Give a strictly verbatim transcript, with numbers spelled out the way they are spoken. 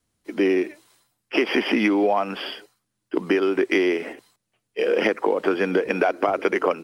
the K C C U wants to build a, a headquarters in the in that part of the country.